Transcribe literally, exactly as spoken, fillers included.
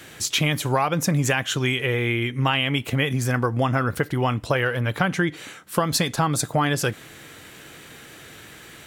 It's Chance Robinson. He's actually a Miami commit. He's the number one hundred fifty-one player in the country from Saint Thomas Aquinas.